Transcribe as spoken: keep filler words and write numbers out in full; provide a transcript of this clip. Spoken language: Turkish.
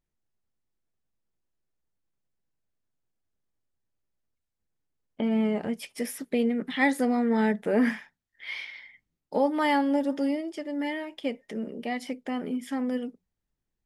Ee, açıkçası benim her zaman vardı. Olmayanları duyunca bir merak ettim. Gerçekten insanların